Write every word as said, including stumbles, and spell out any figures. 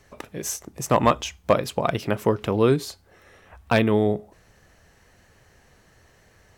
It's it's not much, but it's what I can afford to lose. I know